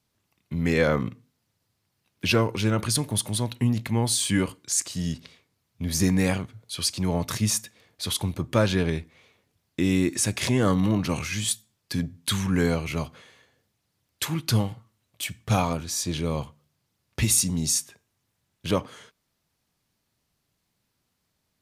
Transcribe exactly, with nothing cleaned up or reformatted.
Mais euh, genre, j'ai l'impression qu'on se concentre uniquement sur ce qui nous énerve, sur ce qui nous rend triste, sur ce qu'on ne peut pas gérer. Et ça crée un monde genre juste de douleur, genre tout le temps tu parles, c'est genre pessimiste. Genre